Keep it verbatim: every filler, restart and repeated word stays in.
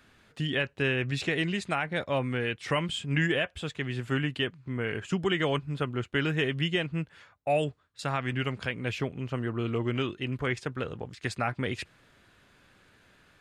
Fordi at øh, vi skal endelig snakke om øh, Trumps nye app, så skal vi selvfølgelig igennem øh, Superliga-runden, som blev spillet her i weekenden, og så har vi nyt omkring Nationen, som jo er blevet lukket ned inde på Ekstrabladet, hvor vi skal snakke med eksperter.